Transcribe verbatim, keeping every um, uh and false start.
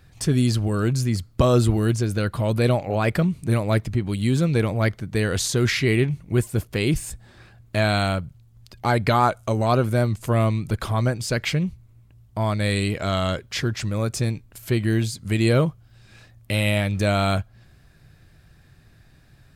to these words, these buzzwords as they're called. They don't like them. They don't like that people use them. They don't like that they're associated with the faith. Uh, I got a lot of them from the comment section on a uh, Church Militant Figures video. And uh,